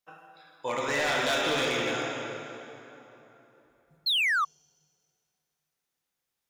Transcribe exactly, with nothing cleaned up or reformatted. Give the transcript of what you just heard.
ordea aldatu egin da.